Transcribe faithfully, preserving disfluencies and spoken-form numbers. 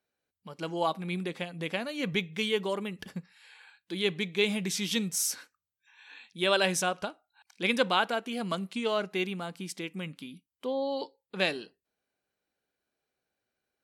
मतलब वो आपने मीम देखा है देखा है ना, ये बिक गई है गवर्नमेंट तो ये बिक गए हैं डिसीजंस, ये वाला हिसाब था। लेकिन जब बात आती है मंकी और तेरी माँ की स्टेटमेंट की, तो वेल